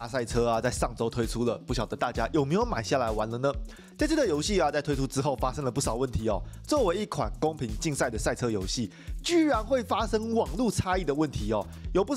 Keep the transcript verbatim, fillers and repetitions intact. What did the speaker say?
大赛车啊，在上周推出了，不晓得大家有没有买下来玩了呢？这次的游戏啊，在推出之后发生了不少问题哦。作为一款公平竞赛的赛车游戏，居然会发生网络差异的问题哦，有不